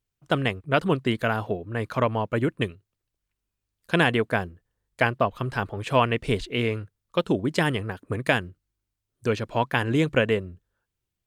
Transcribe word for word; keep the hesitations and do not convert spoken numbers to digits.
ตำแหน่งรัฐมนตรีกลาโหมในครม.ประยุทธ์หนึ่งขณะเดียวกันการตอบคำถามของชอนในเพจเองก็ถูกวิจารณ์อย่างหนักเหมือนกันโดยเฉพาะการเลี่ยงประเด็น